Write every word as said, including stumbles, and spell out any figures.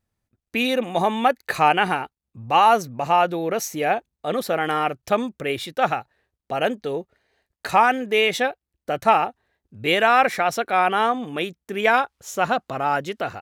पीर् मुहम्मद् खानः बाज़् बहादूरस्य अनुसरणार्थं प्रेषितः, परन्तु खान्देश् तथा बेरार् शासकानां मैत्र्या सः पराजितः।